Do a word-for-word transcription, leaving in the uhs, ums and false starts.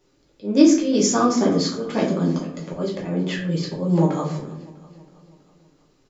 In this case, it sounds like the school tried to contact the boy's parents through his own mobile phone.